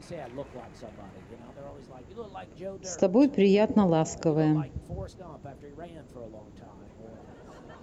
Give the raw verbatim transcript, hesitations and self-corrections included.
С тобой приятно ласковое.